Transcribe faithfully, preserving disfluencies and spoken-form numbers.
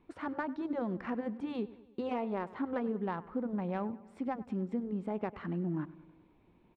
सानना गिनो ओंखारोदि ए आइ आ सामलायोब्ला फोरोंनायाव सिगांथिं जोंनि जायगा थानाय नङा।